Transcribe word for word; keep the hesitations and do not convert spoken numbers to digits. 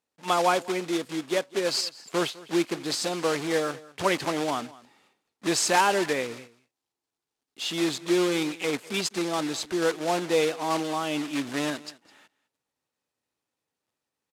My wife, Wendy, if you get this first week of December here, twenty twenty-one, this Saturday, she is doing a Feasting on the Spirit one-day online event.